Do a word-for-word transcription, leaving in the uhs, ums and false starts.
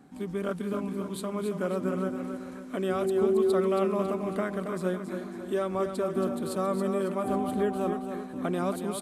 ते बेरात्रीचा उसामध्ये धरा धरला आणि आज खूप चांगला आणला होता. पण काय करता साहेब, या मागच्या सहा महिने माझा ऊस लेट झाला आणि आज ऊस